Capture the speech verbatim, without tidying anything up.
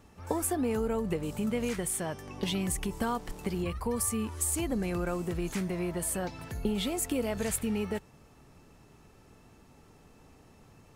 osem evrov devetindevetdeset, ženski top, trije kosi, sedem evrov devetindevetdeset in ženski rebrasti neder